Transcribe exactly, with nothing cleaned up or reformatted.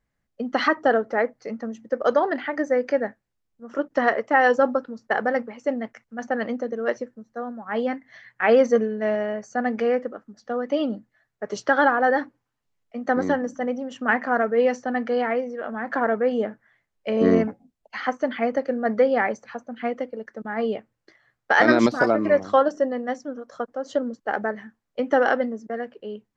انت حتى لو تعبت انت مش بتبقى ضامن حاجة زي كده. المفروض ته- تظبط مستقبلك بحيث انك مثلا انت دلوقتي في مستوى معين، عايز ال- السنة الجاية تبقى في مستوى تاني، فتشتغل على ده. انت مثلا مم. السنة دي مش معاك عربية، السنة الجاية عايز يبقى معاك عربية. مم. إيه، تحسن حياتك المادية، عايز تحسن حياتك الاجتماعية. فأنا انا مش مع فكرة مثلا خالص إن الناس ما تتخططش لمستقبلها. انت بقى بالنسبة لك ايه؟